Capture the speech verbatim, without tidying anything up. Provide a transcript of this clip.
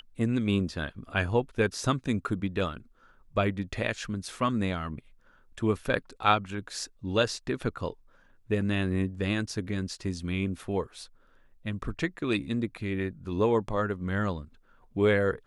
In the meantime, I hope that something could be done by detachments from the Army to effect objects less difficult than an advance against his main force, and particularly indicated the lower part of Maryland, where